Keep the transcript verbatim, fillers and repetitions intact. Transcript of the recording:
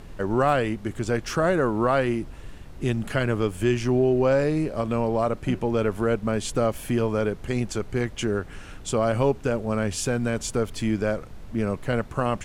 I write because I try to write in kind of a visual way. I know a lot of people that have read my stuff feel that it paints a picture. So I hope that when I send that stuff to you, that, you know, kind of prompts